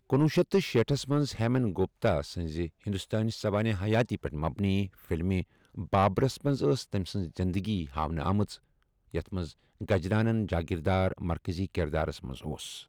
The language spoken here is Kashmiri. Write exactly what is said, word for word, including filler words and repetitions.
کنۄہ شیتھ تہٕ شیٹھس منٛز ہیمین گپتا سنٛز ہندوستانی سوانح حیاتی پٮ۪ٹھ مبنی فلم بابرس منٛز ٲس تٔمۍ سٕنٛز زِنٛدگی ہاونہٕ آمٕژ، یَتھ منٛز گجنانن جاگیردار مرکٔزی کِردارس منٛز اوس۔